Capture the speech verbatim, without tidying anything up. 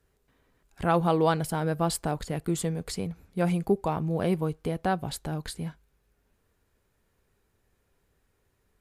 Rauhan luona saamme vastauksia kysymyksiin, joihin kukaan muu ei voi tietää vastauksia.